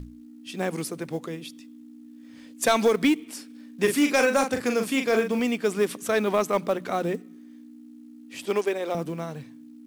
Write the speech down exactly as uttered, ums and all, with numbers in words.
și n-ai vrut să te pocăiești. Ți-am vorbit de fiecare dată când în fiecare duminică îți lăsai nevasta în parcare și tu nu veneai la adunare.